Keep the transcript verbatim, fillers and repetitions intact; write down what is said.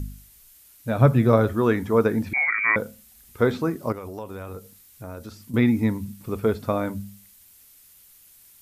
Now, I hope you guys really enjoyed that interview. Personally, I got a lot out of it. Uh, just meeting him for the first time,